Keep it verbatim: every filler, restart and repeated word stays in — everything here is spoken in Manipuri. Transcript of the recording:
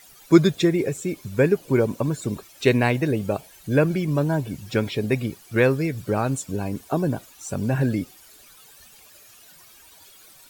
ꯄꯨꯗꯨꯆꯦꯔꯤ ꯑꯁꯤ ꯚꯦꯂꯨꯞꯄꯨꯔꯝ ꯑꯃꯁꯨꯡ ꯆꯦꯟꯅꯥꯏꯗ ꯂꯩꯕ ꯂꯝꯕꯤ ꯃꯉꯥꯒꯤ ꯖꯪꯁꯟꯗꯒꯤ ꯔꯦꯜꯋꯦ ꯕ꯭ꯔꯥꯟꯆ ꯂꯥꯏꯟ ꯑꯃꯅ ꯁꯝꯅꯍꯜꯂꯤ꯫